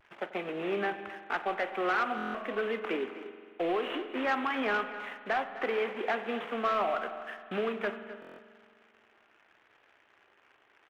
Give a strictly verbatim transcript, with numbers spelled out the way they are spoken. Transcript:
feminina acontece lá no Bosque dos Ipês, hoje e amanhã, das treze às vinte e uma horas. Muitas